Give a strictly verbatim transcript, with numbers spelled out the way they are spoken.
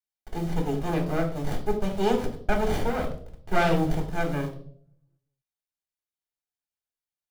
into the universe with the hand of a force trying to cover